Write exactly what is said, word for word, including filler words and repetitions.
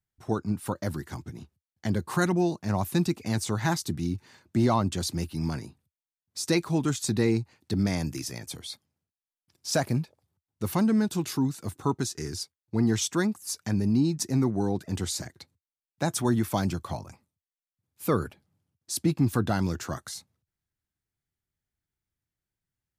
important for every company. And a credible and authentic answer has to be beyond just making money. Stakeholders today demand these answers. Second, the fundamental truth of purpose is when your strengths and the needs in the world intersect. That's where you find your calling. Third, speaking for Daimler Trucks.